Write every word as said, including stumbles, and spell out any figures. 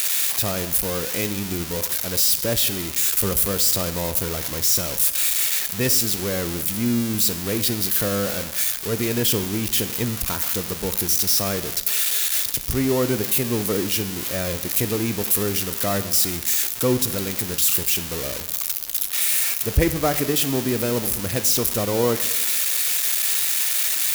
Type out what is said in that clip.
time for any new book, and especially for a first-time author like myself. This is where reviews and ratings occur, and where the initial reach and impact of the book is decided. To pre-order the Kindle version, uh, the Kindle ebook version of Gardensea, go to the link in the description below. The paperback edition will be available from headstuff dot org.